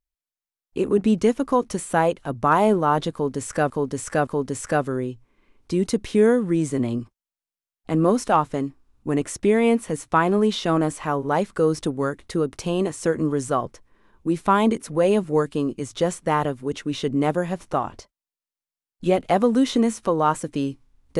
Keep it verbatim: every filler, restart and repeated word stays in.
It would be difficult to cite a biological discoverable discoverable discovery due to pure reasoning. And most often, when experience has finally shown us how life goes to work to obtain a certain result, we find its way of working is just that of which we should never have thought. Yet evolutionist philosophy